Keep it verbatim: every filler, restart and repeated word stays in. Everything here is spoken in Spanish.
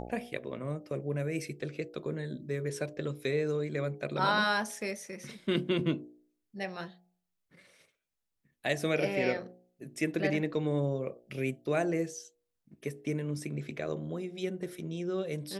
hemorragia, po, ¿no? ¿Tú alguna vez hiciste el gesto con el de besarte los dedos y levantar la mano? Ah, sí, sí, sí. De más. A eso me refiero. Eh, Siento que claro. tiene como rituales que tienen un significado muy bien definido en su